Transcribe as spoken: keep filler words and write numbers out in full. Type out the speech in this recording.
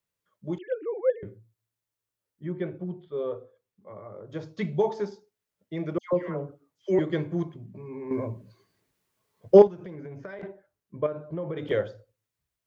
which has no value. You can put uh, uh, just tick boxes in the document, or you can put um, all the things inside, but nobody cares.